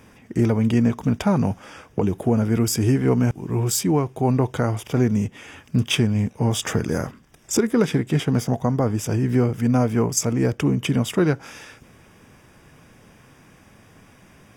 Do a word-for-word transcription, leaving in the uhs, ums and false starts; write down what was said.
ila wengine kumi na tano waliokuwa na virusi hivyo wameruhusiwa kuondoka hospitalini nchini Australia. Serikali ya shirikisho imesema kwamba visa hivyo vinavyosalia tu nchini Australia